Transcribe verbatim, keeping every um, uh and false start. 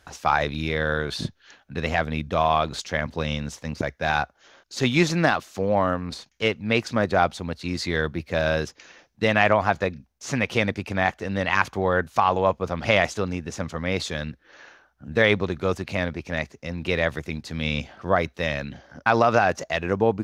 five years? Do they have any dogs, trampolines, things like that? So using that forms, it makes my job so much easier because then I don't have to send a Canopy Connect and then afterward follow up with them. Hey, I still need this information. They're able to go through Canopy Connect and get everything to me right then. I love that it's editable